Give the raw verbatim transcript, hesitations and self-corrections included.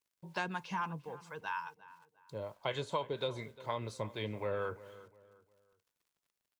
them accountable for that. Yeah, I just hope it doesn't come to something where